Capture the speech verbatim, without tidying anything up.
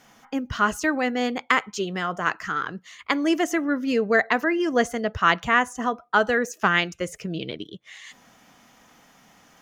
imposter women at gmail dot com and leave us a review wherever you listen to podcasts to help others find this community.